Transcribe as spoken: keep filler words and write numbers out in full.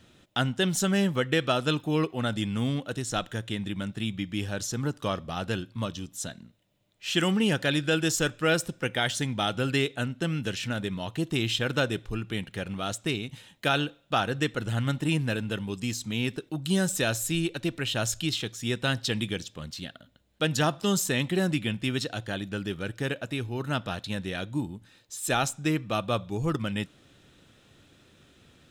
ਅੰਤਿਮ ਸਮੇਂ ਵੱਡੇ ਬਾਦਲ ਕੋਲ ਉਨ੍ਹਾਂ ਦੀ ਨੂੰਹ ਅਤੇ ਸਾਬਕਾ ਕੇਂਦਰੀ ਮੰਤਰੀ ਬੀਬੀ ਹਰਸਿਮਰਤ ਕੌਰ ਬਾਦਲ ਮੌਜੂਦ ਸਨ। ਸ਼੍ਰੋਮਣੀ ਅਕਾਲੀ ਦਲ ਦੇ ਸਰਪ੍ਰਸਤ ਪ੍ਰਕਾਸ਼ ਸਿੰਘ ਬਾਦਲ ਦੇ ਅੰਤਿਮ ਦਰਸ਼ਨਾਂ ਦੇ ਮੌਕੇ ਤੇ ਸ਼ਰਧਾ ਦੇ ਫੁੱਲ ਭੇਂਟ ਕਰਨ ਵਾਸਤੇ ਕੱਲ੍ਹ ਭਾਰਤ ਦੇ ਪ੍ਰਧਾਨ ਮੰਤਰੀ ਨਰਿੰਦਰ ਮੋਦੀ ਸਮੇਤ ਉੱਘੀਆਂ ਸਿਆਸੀ ਅਤੇ ਪ੍ਰਸ਼ਾਸਕੀ ਸ਼ਖਸੀਅਤਾਂ ਚੰਡੀਗੜ੍ਹ 'ਚ ਪਹੁੰਚੀਆਂ। ਪੰਜਾਬ ਤੋਂ ਸੈਂਕੜਿਆਂ ਦੀ ਗਿਣਤੀ ਵਿੱਚ ਅਕਾਲੀ ਦਲ ਦੇ ਵਰਕਰ ਅਤੇ ਹੋਰਨਾਂ ਪਾਰਟੀਆਂ ਦੇ ਆਗੂ ਸਿਆਸਤ ਦੇ ਬਾਬਾ ਬੋਹੜ ਮੰਨੇ